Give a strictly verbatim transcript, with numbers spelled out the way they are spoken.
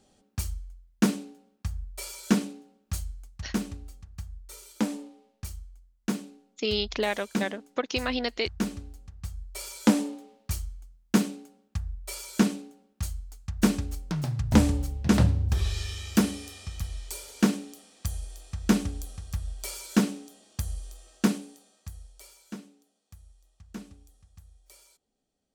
Sí, claro, claro. Porque imagínate,